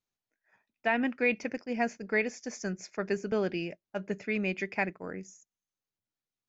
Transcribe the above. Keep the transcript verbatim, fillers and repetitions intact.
Diamond grade typically has the greatest distance for visibility of the three major categories.